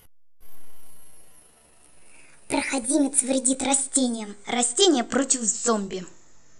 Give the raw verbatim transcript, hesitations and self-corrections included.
Проходимец вредит растениям. Растения против зомби.